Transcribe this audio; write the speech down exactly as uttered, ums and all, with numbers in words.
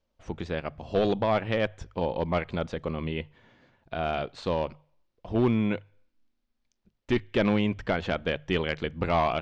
fokusera på hållbarhet och, och marknadsekonomi. Uh, så hon tycker nog inte kanske att det är tillräckligt bra